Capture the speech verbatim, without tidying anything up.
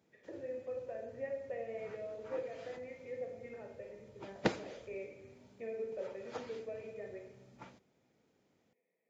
Es de importancia, pero juega tenis y es aficionado al tenis. Es una persona que, que me gusta el tenis, entonces voy a ir ya de